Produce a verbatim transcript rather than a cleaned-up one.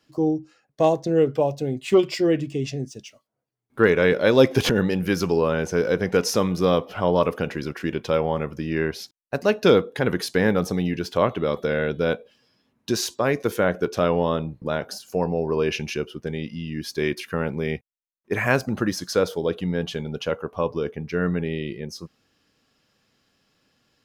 partner, partner in culture, education, et cetera. Great. I, I like the term invisibilize. I, I think that sums up how a lot of countries have treated Taiwan over the years. I'd like to kind of expand on something you just talked about there, that despite the fact that Taiwan lacks formal relationships with any E U states currently, it has been pretty successful, like you mentioned, in the Czech Republic, in Germany, in